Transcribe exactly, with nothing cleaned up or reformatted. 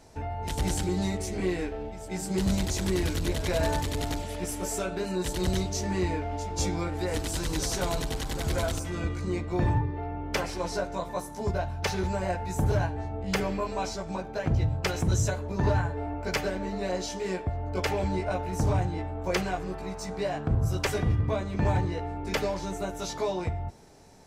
Изменить мир, изменить мир никак не способен изменить мир. Человек занесен в красную книгу. Прошла жертва фастфуда, жирная пизда. Ее мамаша в Макдаке на сносях была. Когда меняешь мир, то помни о призвании. Война внутри тебя зацепит понимание. Ты должен знать со школы